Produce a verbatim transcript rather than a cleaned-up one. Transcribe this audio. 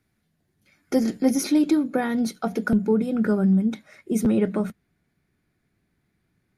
The legislative branch of the Cambodian government is made up of